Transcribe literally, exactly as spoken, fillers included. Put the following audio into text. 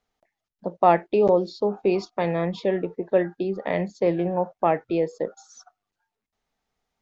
The party also faced financial difficulties and selling of party assets.